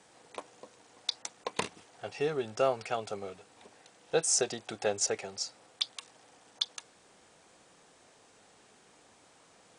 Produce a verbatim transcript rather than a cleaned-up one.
And here in down counter mode, let's set it to ten seconds.